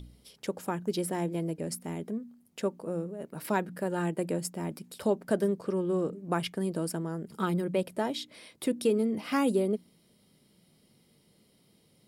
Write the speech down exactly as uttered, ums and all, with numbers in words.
Çok farklı cezaevlerinde gösterdim. Çok e, fabrikalarda gösterdik. TOP Kadın Kurulu Başkanıydı o zaman Aynur Bektaş. Türkiye'nin her yerini